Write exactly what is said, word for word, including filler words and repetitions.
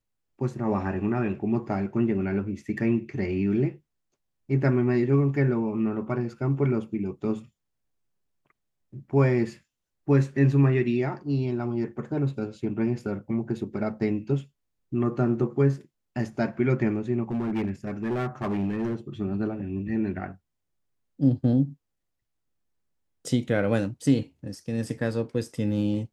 pues trabajar en un avión como tal conlleva una logística increíble. Y también me dijo que aunque lo, no lo parezcan, pues los pilotos, pues, pues en su mayoría y en la mayor parte de los casos siempre han estar como que súper atentos, no tanto pues a estar piloteando, sino como el bienestar de la cabina y de las personas del avión en general. Ujú. Sí, claro, bueno, sí, es que en ese caso pues tiene,